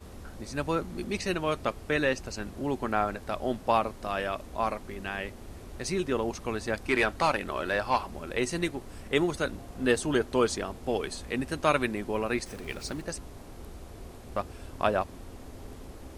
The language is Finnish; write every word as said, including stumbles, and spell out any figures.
Niin siinä voi, miksei ne voi ottaa peleistä sen ulkonäön, että on partaa ja arpii näin, ja silti olla uskollisia kirjan tarinoille ja hahmoille. Ei se niinku, ei muista ne sulje toisiaan pois. Ei niiden tarvi niinku olla ristiriidassa. Mitäs ajaa